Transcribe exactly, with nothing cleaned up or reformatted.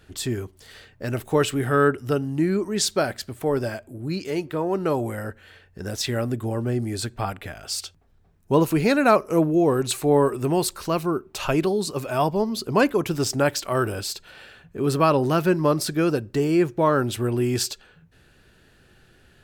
too. And of course, we heard The New Respects before that, We Ain't Going Nowhere, and that's here on the Gourmet Music Podcast. Well, if we handed out awards for the most clever titles of albums, it might go to this next artist. It was about eleven months ago that Dave Barnes released